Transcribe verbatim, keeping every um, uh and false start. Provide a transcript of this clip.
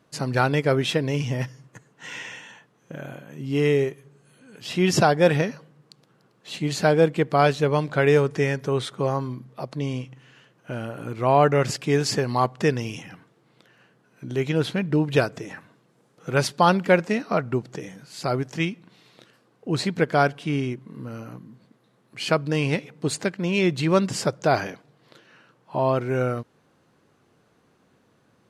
समझाने का विषय नहीं है. ये क्षीर सागर है. क्षीर सागर के पास जब हम खड़े होते हैं तो उसको हम अपनी रॉड और स्केल से मापते नहीं हैं, लेकिन उसमें डूब जाते हैं, रसपान करते हैं और डूबते हैं. सावित्री उसी प्रकार की शब्द नहीं है, पुस्तक नहीं, ये जीवंत सत्ता है. और